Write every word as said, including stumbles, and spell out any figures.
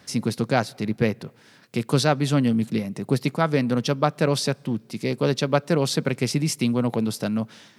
In questo caso, ti ripeto, che cosa ha bisogno il mio cliente? Questi qua vendono ciabatte rosse a tutti, che quelle ciabatte rosse perché si distinguono quando stanno